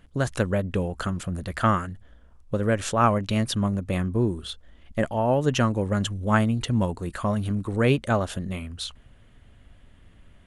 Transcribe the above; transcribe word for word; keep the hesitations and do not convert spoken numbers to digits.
Let the red dole come from the Deccan, or the red flower dance among the bamboos, and all the jungle runs whining to Mowgli, calling him great elephant names.